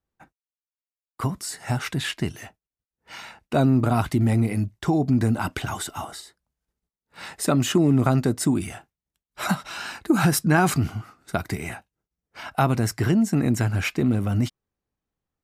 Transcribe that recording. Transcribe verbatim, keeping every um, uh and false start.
Kurz herrschte Stille. Dann brach die Menge in tobenden Applaus aus. Samschun rannte zu ihr. »Du hast Nerven«, sagte er. Aber das Grinsen in seiner Stimme war nicht